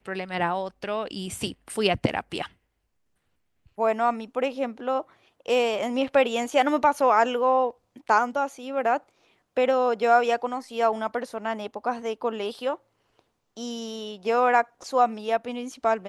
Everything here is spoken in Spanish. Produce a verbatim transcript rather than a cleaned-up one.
problema era otro y sí, fui a terapia. Bueno, a mí, por ejemplo, eh, en mi experiencia no me pasó algo tanto así, ¿verdad? Pero yo había conocido a una persona en épocas de colegio y yo era su amiga principalmente.